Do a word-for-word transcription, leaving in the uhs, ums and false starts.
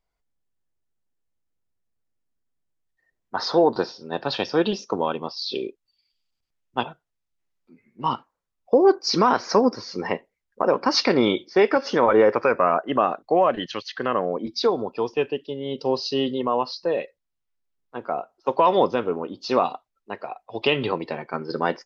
まあそうですね。確かにそういうリスクもありますし。まあ、まあ、放置、まあそうですね。まあでも確かに生活費の割合、例えば今ご割貯蓄なのをいちをもう強制的に投資に回して、なんかそこはもう全部もういちは、なんか保険料みたいな感じで毎月